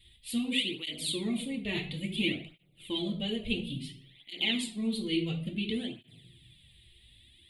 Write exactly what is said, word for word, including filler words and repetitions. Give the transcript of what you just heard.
So she went sorrowfully back to the camp, followed by the Pinkies, and asked Rosalie what could be done.